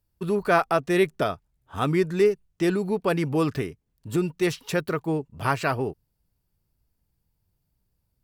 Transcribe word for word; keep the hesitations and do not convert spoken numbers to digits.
उर्दूका अतिरिक्त हमिदले तेलुगु पनि बोल्थे जुन त्यस क्षेत्रको भाषा हो।